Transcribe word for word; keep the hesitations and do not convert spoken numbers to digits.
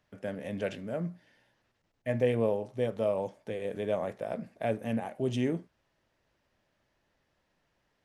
them and judging them, and they will they they'll they they don't like that. As, and would you?